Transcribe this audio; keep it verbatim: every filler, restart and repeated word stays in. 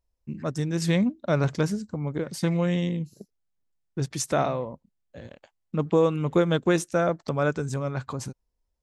¿Atiendes bien a las clases? Como que soy muy despistado. eh, no puedo, me, cue- me cuesta tomar atención a las cosas.